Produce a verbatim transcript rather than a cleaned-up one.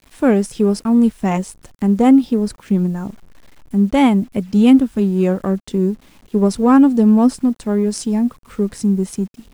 First he was only fast, and then he was criminal. And then, at the end of a year or two, he was one of the most notorious young crooks in the city.